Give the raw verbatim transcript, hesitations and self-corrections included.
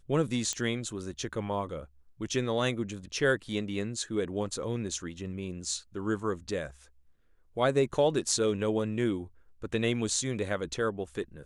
One of these streams was the Chickamauga, which in the language of the Cherokee Indians who had once owned this region means the River of Death. Why they called it so no one knew, but the name was soon to have a terrible fitness.